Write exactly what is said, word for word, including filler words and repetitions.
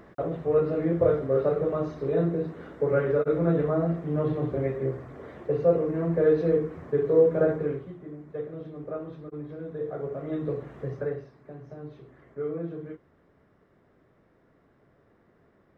Por el servicio para conversar con más estudiantes o realizar alguna llamada y no se nos permitió. Esta reunión carece de todo carácter legítimo, ya que nos encontramos en condiciones de agotamiento, estrés, cansancio, luego de sufrir